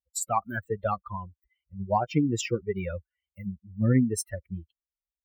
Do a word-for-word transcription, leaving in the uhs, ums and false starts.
stop method dot com and watching this short video and learning this technique,